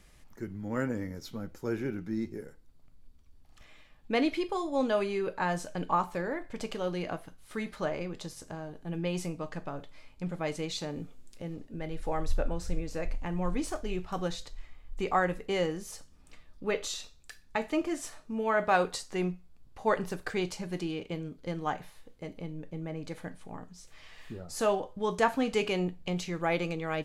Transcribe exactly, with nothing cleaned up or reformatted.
Good morning. It's my pleasure to be here. Many people will know you as an author, particularly of Free Play, which is uh, an amazing book about improvisation in many forms, but mostly music. And more recently, you published The Art of Is, which I think is more about the importance of creativity in, in life in, in, in many different forms. Yeah. So we'll definitely dig in into your writing and your